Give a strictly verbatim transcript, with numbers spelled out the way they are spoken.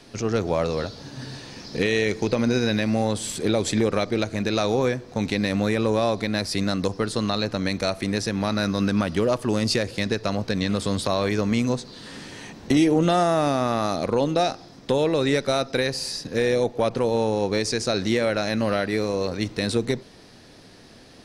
Nuestro resguardo, ¿verdad? Eh, justamente tenemos el auxilio rápido de la gente de la O E, con quienes hemos dialogado, quienes asignan dos personales también cada fin de semana, en donde mayor afluencia de gente estamos teniendo son sábados y domingos. Y una ronda todos los días, cada tres eh, o cuatro veces al día, ¿verdad? En horario distenso, que